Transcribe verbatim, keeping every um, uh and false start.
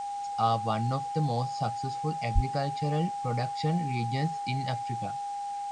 are one of the most successful agricultural production regions in Africa.